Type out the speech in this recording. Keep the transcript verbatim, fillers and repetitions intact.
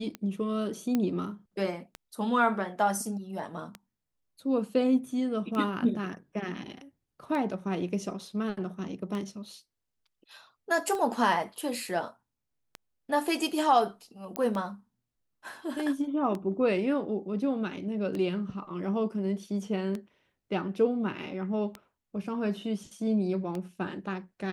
你你说悉尼吗？对，从墨尔本到悉尼远吗？坐飞机的话，大概快的话一个小时，慢的话一个半小时。那这么快，确实。那飞机票嗯贵吗？飞机票不贵，因为我我就买那个联航，然后可能提前两周买，然后我上回去悉尼往返大概